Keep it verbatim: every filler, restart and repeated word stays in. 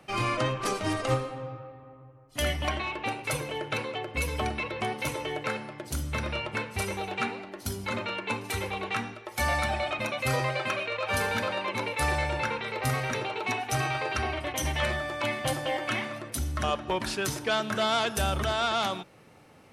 Απόψε σκαντάλια ράμ